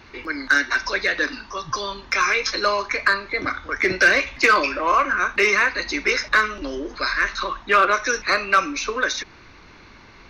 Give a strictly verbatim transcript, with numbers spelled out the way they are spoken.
Mình à, đã có gia đình, có con cái, phải lo cái ăn, cái mặc và kinh tế. Chứ hồi đó hả, đi hát là chỉ biết ăn, ngủ và hát thôi. Do đó cứ anh nằm xuống là